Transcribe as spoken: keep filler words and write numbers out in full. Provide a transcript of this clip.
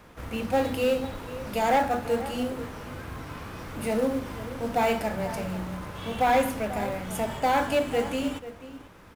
People के ग्यारह पत्तों की जरूर उपाय करना चाहिए। उपाय इस प्रकार है। सप्ताह के प्रति